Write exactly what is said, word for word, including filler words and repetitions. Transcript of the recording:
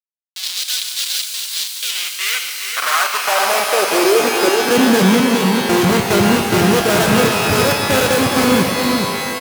राजकारण्यांच्या